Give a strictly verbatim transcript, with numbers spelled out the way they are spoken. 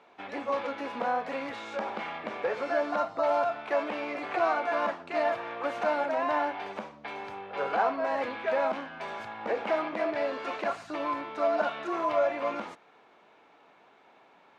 Il volto ti smagrisce, il peso della bocca mi ricorda che questa non è l'America, è il cambiamento che ha assunto la tua rivoluzione.